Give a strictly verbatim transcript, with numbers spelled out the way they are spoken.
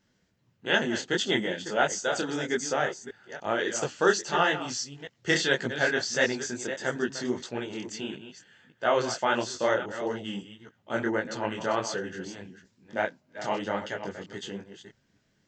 Yeah, he's pitching again, so that's that's a really good sign. Uh, it's the first time he's pitched in a competitive setting since September second of twenty eighteen. That was his final start before he underwent Tommy John surgery, and that Tommy John kept him from pitching